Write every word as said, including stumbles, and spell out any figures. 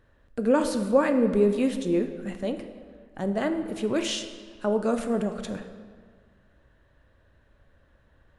A glass of wine would be of use to you, I think, and then, if you wish, I will go for a doctor.